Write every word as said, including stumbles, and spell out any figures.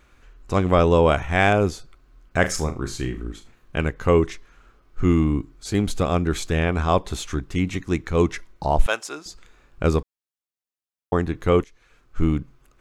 Tagovailoa has excellent receivers and a coach who seems to understand how to strategically coach offenses as a pointed coach who